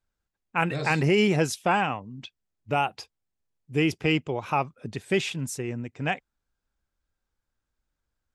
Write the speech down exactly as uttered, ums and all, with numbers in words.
And, yes. and he has found that these people have a deficiency in the connection